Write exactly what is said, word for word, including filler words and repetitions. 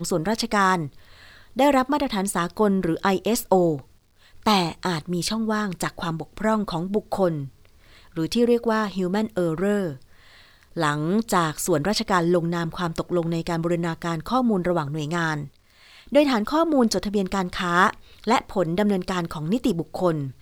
ส่วนราชการได้รับมาตรฐานสากลหรือ ไอ เอส โอ แต่อาจมีช่องว่างจากความบกพร่องของบุคคลหรือที่เรียกว่า human error หลังจากส่วนราชการลงนามความตกลงในการบูรณาการข้อมูลระหว่างหน่วยงานโดยฐานข้อมูลจดทะเบียนการค้าและผลดำเนินการของนิติบุคคล